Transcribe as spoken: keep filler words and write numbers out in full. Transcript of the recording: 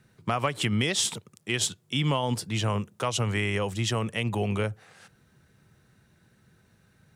Maar wat je mist, is iemand die zo'n Casemiro of die zo'n Engonge